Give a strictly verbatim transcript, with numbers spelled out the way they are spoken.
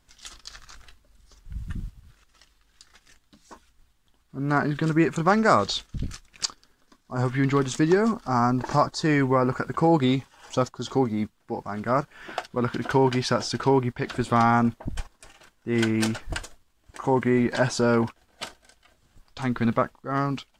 And that is going to be it for the Vanguards. I hope you enjoyed this video, and part two where I look at the Corgi stuff, because Corgi bought Vanguard. We'll look at the Corgi, so that's the Corgi Pickford's van, the Corgi S O tanker in the background,